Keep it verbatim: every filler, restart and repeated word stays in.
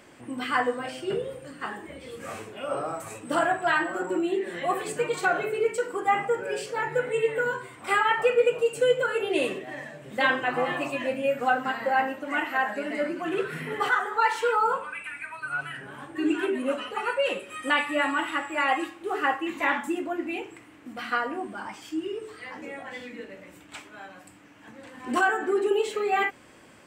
ভালোবাসি ভালোবাসি। ধরো ক্লান্ত তুমি, অফিস থেকে সবই ফিরেছো, ক্ষুধার্ত তৃষ্ণার্ত পীড়িত, খাওয়ার টেবিলে কিছুই তৈরি নেই। রান্নাঘর থেকে বেরিয়ে ঘর মারতে আমি তোমার হাত ধরে যদি বলি ভালোবাসো, তুমি কি বিরক্ত হবে? নাকি আমার হাতে আর একটু হাতে চাপ দিয়ে বলবে ভালোবাসি ভালোবাসি? ধরো দুজনই শুয়ে